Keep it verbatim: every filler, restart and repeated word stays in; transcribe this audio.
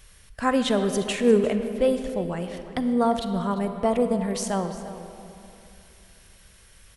Khadija was a true and faithful wife and loved Muhammad better than herself.